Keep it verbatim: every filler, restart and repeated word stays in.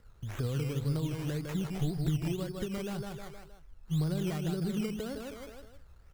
दडवरनं उचलायची खूप भीती वाटते मला. मला लागलं बिगलं तर